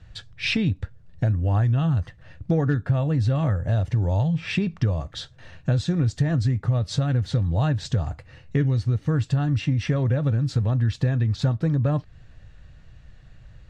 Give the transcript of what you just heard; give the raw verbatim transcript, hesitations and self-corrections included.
sheep. And why not? Border Collies are, after all, sheepdogs. As soon as Tansy caught sight of some livestock, it was the first time she showed evidence of understanding something about